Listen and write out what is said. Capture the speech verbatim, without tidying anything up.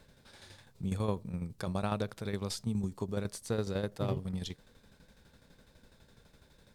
mýho kamaráda, který vlastní můj koberec tečka cé zet a hmm. oni říkají,